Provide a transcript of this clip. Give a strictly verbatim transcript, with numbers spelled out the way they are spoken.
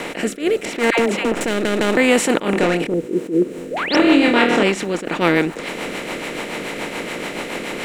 has been experiencing some serious and ongoing health issues. Telling you my place was at home.